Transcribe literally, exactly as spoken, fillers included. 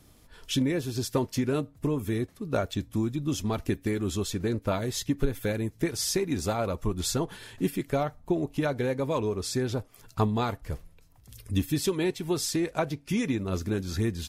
Chineses estão tirando proveito da atitude dos marqueteiros ocidentais que preferem terceirizar a produção e ficar com o que agrega valor, ou seja, a marca. Dificilmente você adquire nas grandes redes